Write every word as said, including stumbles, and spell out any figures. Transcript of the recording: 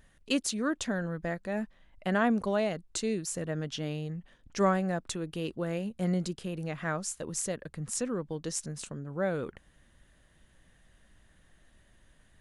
"It's your turn, Rebecca, and I'm glad, too," said Emma Jane, drawing up to a gateway and indicating a house that was set a considerable distance from the road.